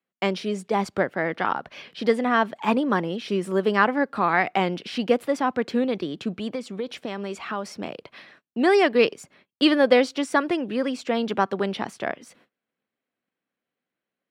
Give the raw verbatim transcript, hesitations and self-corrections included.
and she's desperate for a job. She doesn't have any money. She's living out of her car, and she gets this opportunity to be this rich family's housemaid. Millie agrees, even though there's just something really strange about the Winchesters.